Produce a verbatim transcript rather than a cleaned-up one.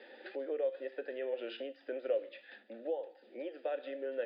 Twój urok niestety nie możesz nic z tym zrobić. Błąd. Nic bardziej mylnego.